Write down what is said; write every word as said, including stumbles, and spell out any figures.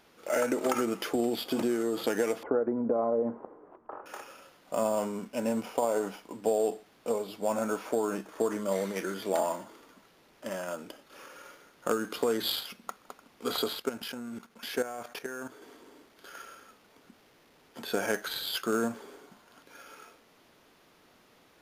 I had to order the tools to do, so I got a threading die, um, an M five bolt that was one hundred forty millimeters long, and I replaced the suspension shaft here. It's a hex screw.